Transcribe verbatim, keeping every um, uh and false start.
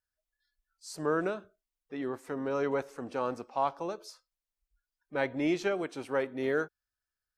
Smyrna, that you were familiar with from John's Apocalypse. Magnesia, which is right near